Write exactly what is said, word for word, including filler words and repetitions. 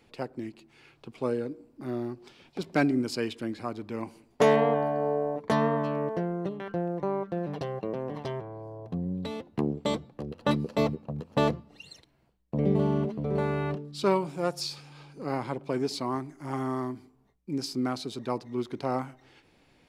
technique to play it. Uh, just bending the A strings, hard to do. So that's uh, how to play this song. Uh, and this is the Masters of Delta Blues guitar.